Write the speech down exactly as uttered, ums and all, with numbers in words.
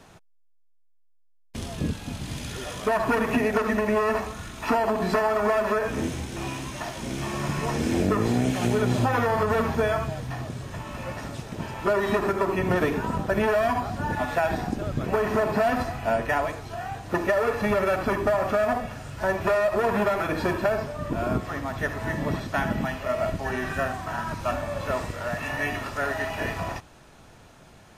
Dostları iki İdo gibiliyor. Trouble design all over it. With a spoiler on the roof there. Very different looking Mini. And you are? I'm Taz. Where are you from, Taz? Uh, Gatwick. From Gatwick, so you haven't had too far to travel. And uh, what have you done to this in, Taz? Uh, pretty much everything. Was a standard plane for about four years ago, and I've done it myself. Uh, in need of a very good kit.